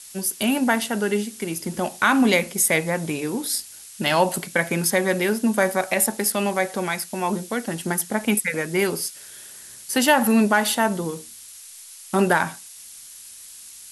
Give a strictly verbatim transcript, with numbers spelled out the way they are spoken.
os embaixadores de Cristo. Então, a mulher que serve a Deus, né? Óbvio que para quem não serve a Deus, não vai, va- essa pessoa não vai tomar isso como algo importante, mas para quem serve a Deus, você já viu um embaixador andar?